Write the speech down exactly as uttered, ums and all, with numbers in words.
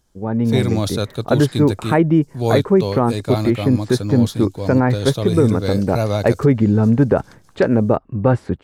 firmoissa, jotka tuskin teki voittoa, eikä ainakaan maksanut osinkoa, mutta josta oli hirveä räväkät.